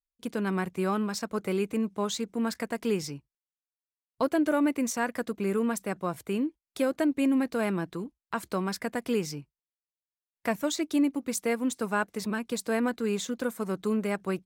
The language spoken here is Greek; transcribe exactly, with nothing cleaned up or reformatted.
και των αμαρτιών μας αποτελεί την πόση που μας κατακλείζει. Όταν τρώμε την σάρκα του πληρούμαστε από αυτήν, και όταν πίνουμε το αίμα του, αυτό μας κατακλείζει. Καθώς εκείνοι που πιστεύουν στο βάπτισμα και στο αίμα του Ιησού τροφοδοτούνται από